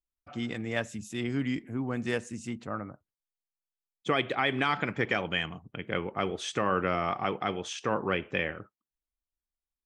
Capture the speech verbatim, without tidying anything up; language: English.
in the S E C. Who do you, who wins the S E C tournament? So I, I'm not going to pick Alabama. Like I, I will start. Uh, I, I will start right there.